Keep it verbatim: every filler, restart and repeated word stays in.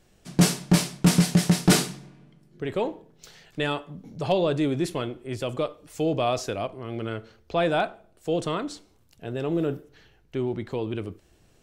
Pretty cool. Now, the whole idea with this one is I've got four bars set up. I'm going to play that four times, and then I'm going to do what we call a bit of a